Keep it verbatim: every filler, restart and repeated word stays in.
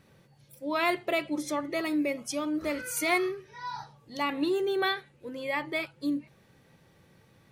Fue el precursor de la invención del Zen, la mínima unidad de intensidad.